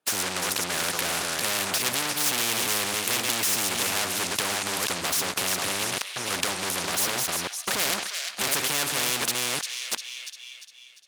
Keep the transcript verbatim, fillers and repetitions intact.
to North America. And if you've seen in N B C, they have the Don't Move the Muscle campaign, or Don't Move the Muscle. Okay, it's a campaign to me.